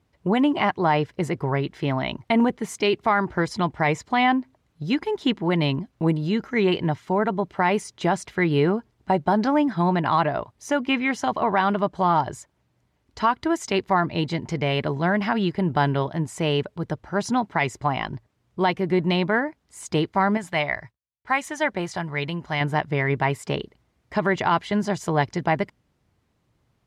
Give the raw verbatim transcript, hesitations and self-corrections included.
Winning at life is a great feeling. And with the State Farm Personal Price Plan, you can keep winning when you create an affordable price just for you by bundling home and auto. So give yourself a round of applause. Talk to a State Farm agent today to learn how you can bundle and save with the Personal Price Plan. Like a good neighbor, State Farm is there. Prices are based on rating plans that vary by state. Coverage options are selected by the